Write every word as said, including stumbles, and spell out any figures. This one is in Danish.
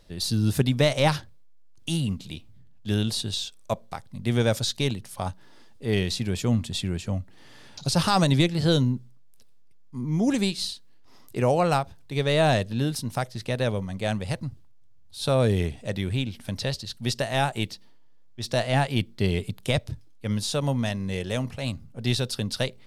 øh, side. Fordi hvad er egentlig ledelsesopbakning? Det vil være forskelligt fra øh, situation til situation. Og så har man i virkeligheden muligvis et overlap. Det kan være, at ledelsen faktisk er der, hvor man gerne vil have den. Så øh, er det jo helt fantastisk. Hvis der er et, hvis der er et, øh, et gap, jamen så må man øh, lave en plan, og det er så trin tre.